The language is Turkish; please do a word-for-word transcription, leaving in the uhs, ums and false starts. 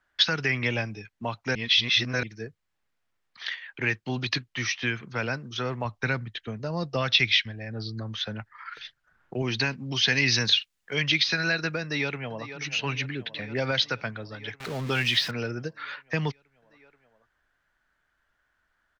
İşler dengelendi. McLaren işine girdi. Red Bull bir tık düştü falan. Bu sefer McLaren bir tık önde ama daha çekişmeli en azından bu sene. O yüzden bu sene izlenir. Önceki senelerde ben de yarım yamalak. Çünkü sonucu biliyorduk yani. Ya Verstappen kazanacaktı. Ondan önceki senelerde de Hamilton